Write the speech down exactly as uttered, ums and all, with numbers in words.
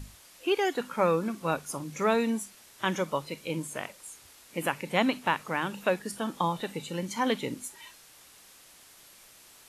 Guido de Crone works on drones and robotic insects. His academic background focused on artificial intelligence,